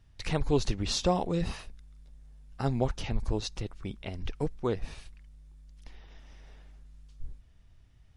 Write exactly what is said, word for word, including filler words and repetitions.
What chemicals did we start with? And what chemicals did we end up with?